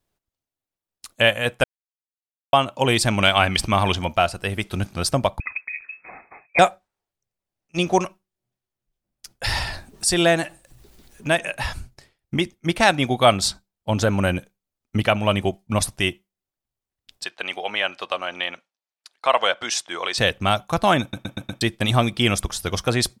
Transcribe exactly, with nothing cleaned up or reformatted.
Että vaan oli semmoinen aihe, mistä mä halusin vaan päästä, että ei vittu, nyt tästä on pakko. Ja niin kuin silleen, nä, mikä niin kuin kans on semmoinen, mikä mulla niin kuin nostatti sitten niin kuin omia tota noin, niin, karvoja pystyy, oli se, että mä katoin sitten ihan kiinnostuksesta, koska siis